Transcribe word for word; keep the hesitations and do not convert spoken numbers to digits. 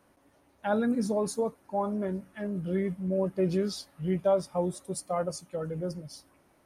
Alan is also a conman and remortgages Rita's house to start a security business.